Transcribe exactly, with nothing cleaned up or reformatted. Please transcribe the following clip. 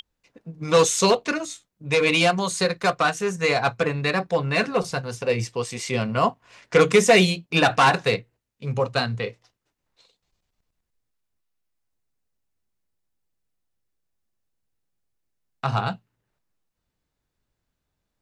nosotros deberíamos ser capaces de aprender a ponerlos a nuestra disposición, ¿no? Creo que es ahí la parte importante. Ajá.